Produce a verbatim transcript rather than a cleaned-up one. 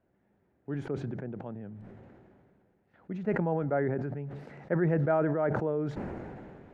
We're just supposed to depend upon Him. Would you take a moment and bow your heads with me? Every head bowed, every eye closed.